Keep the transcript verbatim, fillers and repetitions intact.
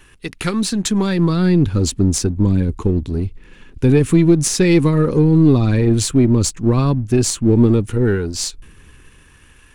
"It comes into my mind, husband," said Maya coldly, "that if we would save our own lives, we must rob this woman of hers."